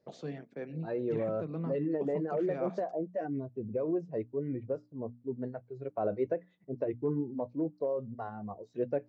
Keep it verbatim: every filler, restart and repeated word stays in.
شخصيا، فاهمني؟ دي الحته ايوه، اللي انا لان لان بفكر اقول لك، فيها انت احسن. انت اما تتجوز هيكون مش بس مطلوب منك تصرف على بيتك، انت هيكون مطلوب تقعد مع مع اسرتك،